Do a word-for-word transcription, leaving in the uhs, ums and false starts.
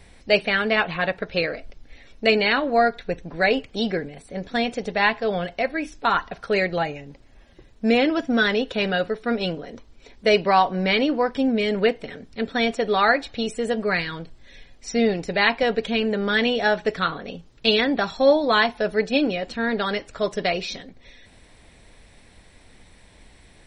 They found out how to prepare it. They now worked with great eagerness and planted tobacco on every spot of cleared land. Men with money came over from England. They brought many working men with them and planted large pieces of ground. Soon tobacco became the money of the colony, and the whole life of Virginia turned on its cultivation.